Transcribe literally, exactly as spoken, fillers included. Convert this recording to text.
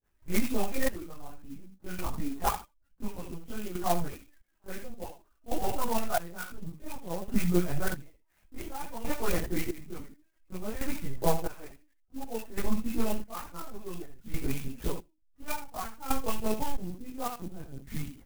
你所嘅一條文字進行調查，中國仲需要透明。喺中國，我講嘅案例係唔將我騙佢係乜嘢？點解講一個人被定罪？仲有一啲情況就係、是，中國社會之中發生好多人事被起訴，將發生咁多公務之間仲係無事。